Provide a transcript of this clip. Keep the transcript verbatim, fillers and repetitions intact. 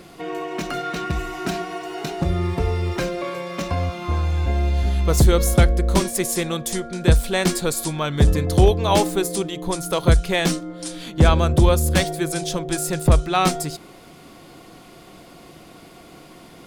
Was für abstrakte Kunst, ich seh nun Typen, der flennt. Hörst du mal mit den Drogen auf, wirst du die Kunst auch erkennen. Ja Mann, du hast recht, wir sind schon ein bisschen verbrannt. Ich